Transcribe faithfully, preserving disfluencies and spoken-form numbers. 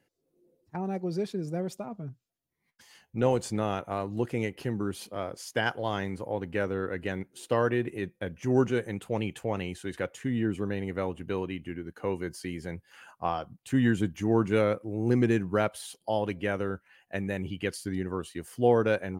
talent acquisition is never stopping. No, it's not. Uh, looking at Kimber's uh, stat lines altogether, again, started it at Georgia in twenty twenty. So he's got two years remaining of eligibility due to the COVID season. Uh, two years at Georgia, limited reps altogether. And then he gets to the University of Florida and